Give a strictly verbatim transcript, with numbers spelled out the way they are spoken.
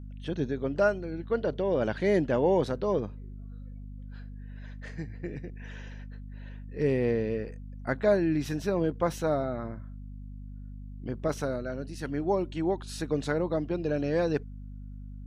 Yo te estoy contando, le cuento a todo, a la gente, a vos, a todo. eh, acá el licenciado me pasa me pasa la noticia. Milwaukee Bucks se consagró campeón de la N B A de